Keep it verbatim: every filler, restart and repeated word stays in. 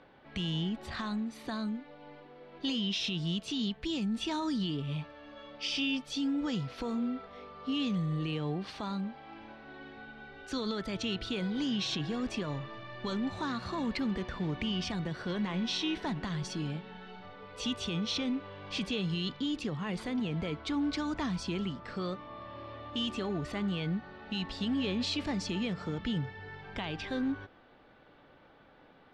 涤沧桑。历史遗迹遍郊野，诗经卫风韵流芳。坐落在这片历史悠久、文化厚重的土地上的河南师范大学，其前身是建于一九二三年的中州大学理科，一九五三年与平原师范学院合并，改称